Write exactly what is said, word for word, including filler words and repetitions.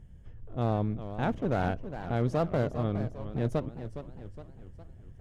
Um, after that, I was up at, um, yeah, it's up,